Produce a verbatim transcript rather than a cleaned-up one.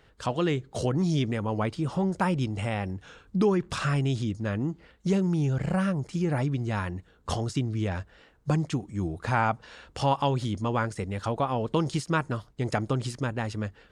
เขาก็เลยขนหีบเนี่ยมาไว้ที่ห้องใต้ดินแทนโดยภายในหีบนั้นยังมีร่างที่ไร้วิญญาณของซินเวียบรรจุอยู่ครับพอเอาหีบมาวางเสร็จเนี่ยเขาก็เอาต้นคริสต์มาสเนาะยังจำต้นคริสต์มาสได้ใช่ไหม